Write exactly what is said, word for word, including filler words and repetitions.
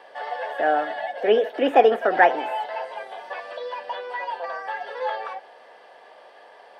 So, three, three settings for brightness.